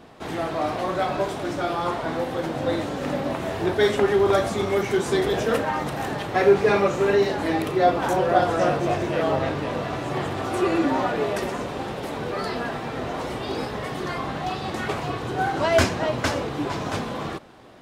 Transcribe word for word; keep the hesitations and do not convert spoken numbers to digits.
You have uh, autograph books, please have out and open the page. In the page where you would like to see Mushu's signature, have your cameras ready, and if you have a photograph, please keep it on.